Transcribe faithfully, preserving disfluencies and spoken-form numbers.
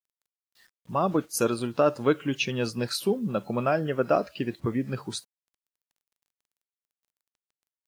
Мабуть, це результат виключення з них сум на комунальні видатки відповідних установ.